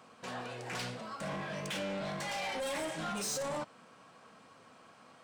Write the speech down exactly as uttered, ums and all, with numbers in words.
Let me show